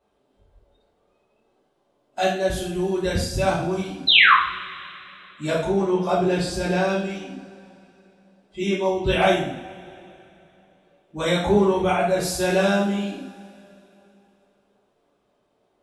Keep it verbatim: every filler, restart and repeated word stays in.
أن سجود السهو يكون قبل السلام في موضعين، ويكون بعد السلام